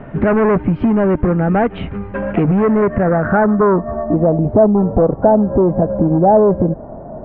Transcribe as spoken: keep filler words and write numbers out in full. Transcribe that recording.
Estamos en la oficina de Pronamach, que viene trabajando y realizando importantes actividades en